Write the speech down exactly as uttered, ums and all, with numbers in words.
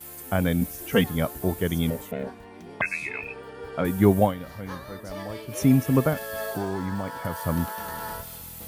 and then trading up or getting into uh, your wine at home program might have seen some of that, or you might have some